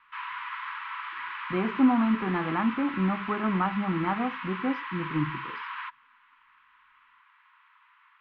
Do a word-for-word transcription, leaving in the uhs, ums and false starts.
De este momento en adelante no fueron más nominados duques ni príncipes.